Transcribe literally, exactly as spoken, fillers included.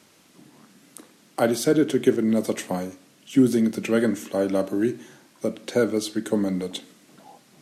I decided to give it another try, using the Dragonfly library that Tavis recommended.